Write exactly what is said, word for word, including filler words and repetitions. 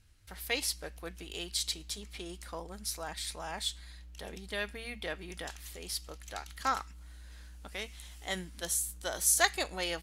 For Facebook would be H T T P colon slash slash w w w dot facebook dot com. Okay, and the, the second way of